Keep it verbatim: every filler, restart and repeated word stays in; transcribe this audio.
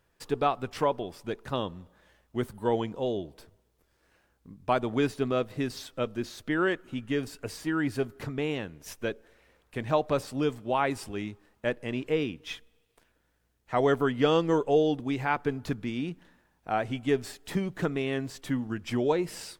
about the troubles that come with growing old. By the wisdom of his of the Spirit, he gives a series of commands that can help us live wisely at any age. However young or old we happen to be, uh, he gives two commands to rejoice